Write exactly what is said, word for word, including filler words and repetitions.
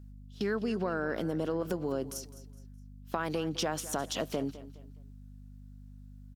Here we were in the middle of the woods, finding just such a thin